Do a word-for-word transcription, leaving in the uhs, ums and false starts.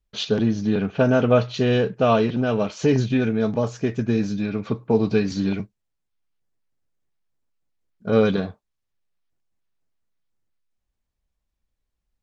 Maçları izliyorum. Fenerbahçe'ye dair ne varsa izliyorum. Yani basketi de izliyorum, futbolu da izliyorum. Öyle.